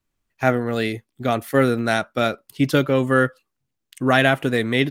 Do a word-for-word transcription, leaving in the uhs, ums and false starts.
haven't really gone further than that. But he took over right after they made